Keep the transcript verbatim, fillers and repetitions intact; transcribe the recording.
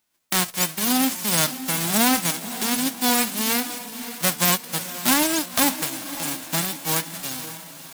After being sealed for more than eighty-four years, the vote is finally open in twenty fourteen.